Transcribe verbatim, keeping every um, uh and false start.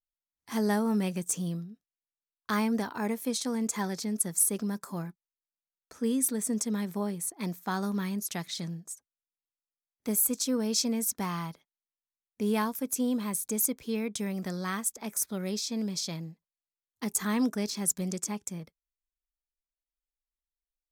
Hello, Omega team. I am the artificial intelligence of Sigma Corp. Please listen to my voice and follow my instructions. The situation is bad. The Alpha team has disappeared during the last exploration mission. A time glitch has been detected.